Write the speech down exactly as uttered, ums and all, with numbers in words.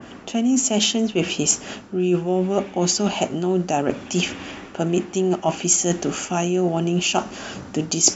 Training sessions with his revolver also had no directive permitting officers to fire warning shots to disperse